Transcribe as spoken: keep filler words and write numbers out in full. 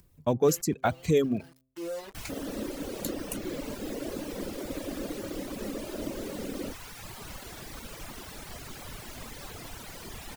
Augustine Akemu.